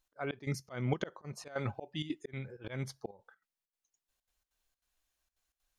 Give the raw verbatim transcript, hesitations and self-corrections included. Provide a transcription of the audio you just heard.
allerdings beim Mutterkonzern Hobby in Rendsburg.